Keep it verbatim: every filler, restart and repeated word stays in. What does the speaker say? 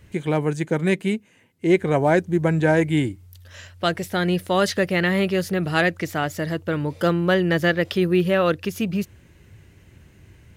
की खिलाफवर्जी करने की एक रवायत भी बन जाएगी। पाकिस्तानी फौज का कहना है कि उसने भारत के साथ सरहद पर मुकम्मल नज़र रखी हुई है और किसी भी